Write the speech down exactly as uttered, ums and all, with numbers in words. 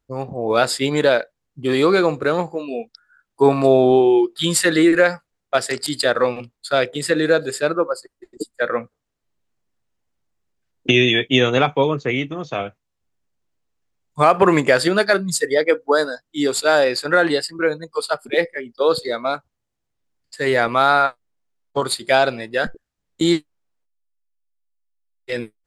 No jodas, sí, mira, yo digo que compremos como, como quince libras para hacer chicharrón. O sea, quince libras de cerdo para hacer chicharrón. ¿Y, y dónde las puedo conseguir? Tú no sabes. Joda, por mi casa hay una carnicería que es buena. Y, o sea, eso en realidad siempre venden cosas frescas y todo. Se llama, se llama Porcicarnes, ¿ya? Y